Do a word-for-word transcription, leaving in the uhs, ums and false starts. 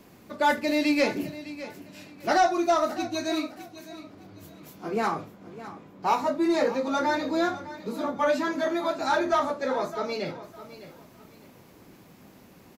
काट के ले लेंगे, लगा पूरी ताकत कितनी है तेरी। अब यहाँ ताकत भी नहीं है तेरे को लगाने को, यहाँ दूसरों को परेशान करने को सारी ताकत तेरे पास कमी नहीं।